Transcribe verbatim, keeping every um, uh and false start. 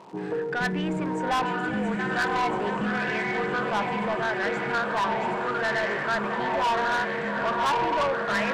काफ़ी सिलसिला शुरू हो चुका है, लेकिन एयरपोर्ट पर काफ़ी ज़्यादा रश था, ट्रैवल वगैरह रुका नहीं जा रहा और काफ़ी लोग आए